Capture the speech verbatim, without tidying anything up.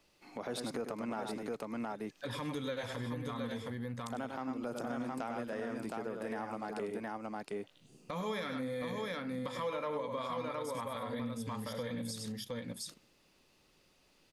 وحشنا كده، طمنا عليك كده، طمنا عليك. الحمد لله يا حبيبي، انت عامل ايه يا حبيبي؟ انت عامل انا الحمد لله تمام. انت عامل الايام دي كده والدنيا عامله معاك ايه؟ الدنيا عامله معاك ايه؟ اهو يعني اهو يعني بحاول اروق بقى، بحاول اروق بقى، اسمع في اغاني، مش طايق نفسي مش طايق نفسي